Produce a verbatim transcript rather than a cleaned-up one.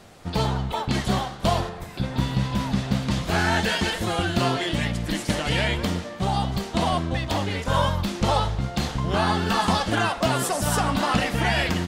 Världen är full av elektriska gäng. Pop, pop, pop, pop, pop. Alla har drabbats av samma refräng.